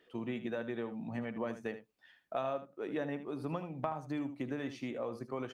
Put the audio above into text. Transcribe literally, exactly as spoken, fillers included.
توري کې دا ډېر مهم اډوایس دی. یعنی زمونږ بحث ډېر اوږد کېدلی شي او زه کولی